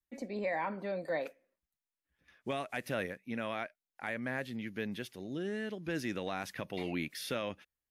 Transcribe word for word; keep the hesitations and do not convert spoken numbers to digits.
to be here. I'm doing great. Well, I tell you, you know, I, I imagine you've been just a little busy the last couple of weeks. So